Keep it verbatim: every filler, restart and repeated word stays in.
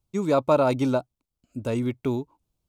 ವ್ಯಾಪಾರ ಆಗಿಲ್ಲ. ದಯ್ವಿಟ್ಟು